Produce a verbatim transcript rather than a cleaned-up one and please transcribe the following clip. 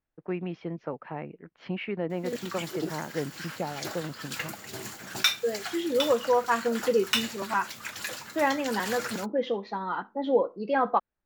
闺蜜先走开，情绪的那个激动先她冷静下来，这种情况。对，就是如果说发生激烈冲突的话，虽然那个男的可能会受伤啊，但是我一定要保